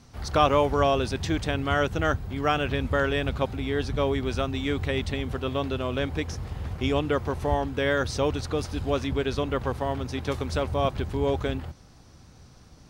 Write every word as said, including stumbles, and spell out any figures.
Scott Overall is a two ten marathoner. He ran it in Berlin a couple of years ago. He was on the U K team for the London Olympics. He underperformed there. So disgusted was he with his underperformance, he took himself off to Fukuoka.